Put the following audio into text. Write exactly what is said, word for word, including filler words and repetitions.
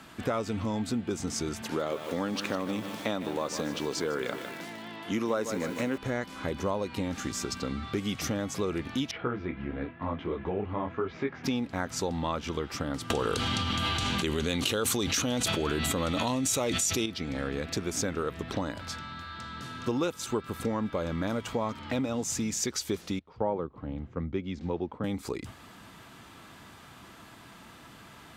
two thousand homes and businesses throughout Orange County and the Los Angeles area. Utilizing an Enerpac hydraulic gantry system, Biggie transloaded each Herzig unit onto a Goldhofer sixteen axle modular transporter. They were then carefully transported from an on-site staging area to the center of the plant. The lifts were performed by a Manitowoc M L C six fifty crawler crane from Biggie's mobile crane fleet.